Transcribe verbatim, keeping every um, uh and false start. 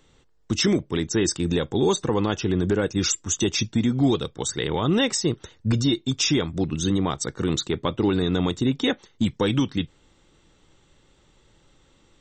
Почему полицейских для полуострова начали набирать лишь спустя четыре года после его аннексии, где и чем будут заниматься крымские патрульные на материке, и пойдут ли